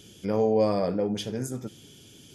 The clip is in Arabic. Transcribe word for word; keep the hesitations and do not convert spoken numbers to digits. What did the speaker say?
اللي هو لو مش هتنزل